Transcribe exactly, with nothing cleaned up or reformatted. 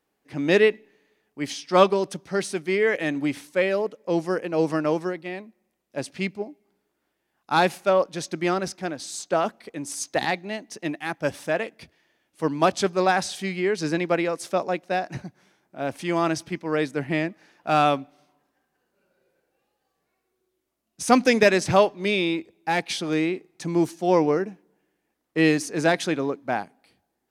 committed, we've struggled to persevere, and we've failed over and over and over again as people. I've felt, just to be honest, kind of stuck and stagnant and apathetic for much of the last few years. Has anybody else felt like that? A few honest people raised their hand. Um, something that has helped me actually to move forward is, is actually to look back.